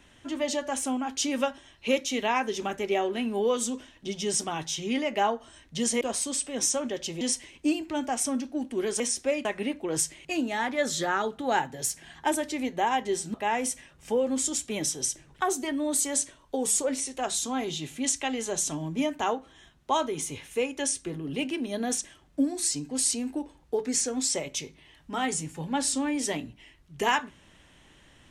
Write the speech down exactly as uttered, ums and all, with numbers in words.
de vegetação nativa, retirada de material lenhoso, de desmate ilegal, desrespeito à suspensão de atividades e implantação de culturas respeito agrícolas em áreas já autuadas. As atividades locais foram suspensas. As denúncias ou solicitações de fiscalização ambiental podem ser feitas pelo Ligue Minas cento e cinquenta e cinco, opção sete. Mais informações em w